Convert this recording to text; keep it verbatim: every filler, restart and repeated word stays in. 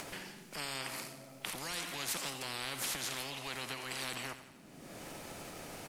uh, Wright was alive. She's an old widow that we had here.